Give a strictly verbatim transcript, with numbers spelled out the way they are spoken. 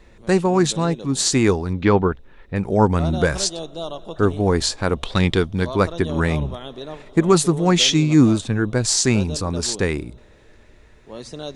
They've always liked Lucille and Gilbert and Ormond best. Her voice had a plaintive, neglected ring. It was the voice she used in her best scenes on the stage.